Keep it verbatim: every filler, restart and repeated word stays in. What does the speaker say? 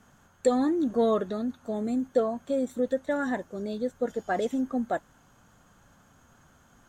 Tom Gordon comentó que disfruta trabajar con ellos porque parecen compartir